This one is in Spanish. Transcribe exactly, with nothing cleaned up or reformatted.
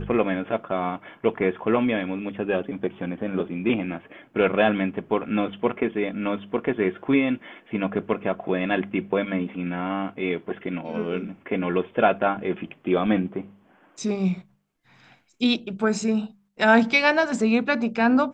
por lo menos acá, lo que es Colombia, vemos muchas de las infecciones en los indígenas, pero realmente por no es porque se no es porque se descuiden, sino que porque acuden al tipo de medicina eh, pues que no que no los trata efectivamente. Sí, y y pues sí. Ay, qué ganas de seguir platicando,